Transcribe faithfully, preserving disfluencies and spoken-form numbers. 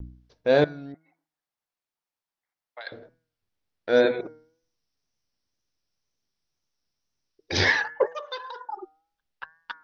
Euh, ouais. Euh,